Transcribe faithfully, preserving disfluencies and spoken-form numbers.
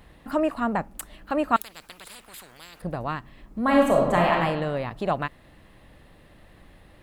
เขามีความแบบเขามีความเป็นแบบเป็นประเทศกูสูงมากคือแบบว่าไม่สนใจอะไรเลยอ่ะคิดออกมา